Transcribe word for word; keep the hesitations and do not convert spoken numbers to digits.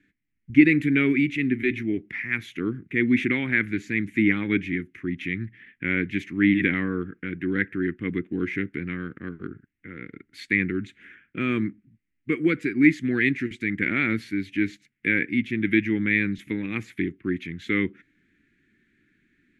getting to know each individual pastor. Okay, we should all have the same theology of preaching. Uh, just read our uh, directory of public worship and our, our uh, standards. Um, but what's at least more interesting to us is just uh, each individual man's philosophy of preaching. So